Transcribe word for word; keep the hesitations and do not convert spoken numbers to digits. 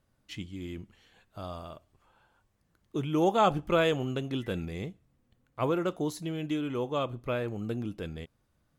വീക്ഷിക്കുകയും ഒരു ലോകാഭിപ്രായമുണ്ടെങ്കിൽ തന്നെ അവരുടെ കോസിന് വേണ്ടി ഒരു ലോകാഭിപ്രായമുണ്ടെങ്കിൽ തന്നെ